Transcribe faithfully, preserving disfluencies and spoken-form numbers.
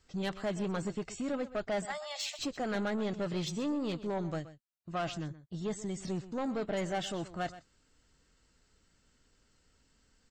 Необходимо зафиксировать показания счетчика на момент повреждения пломбы. Важно, если срыв пломбы произошел в квартире,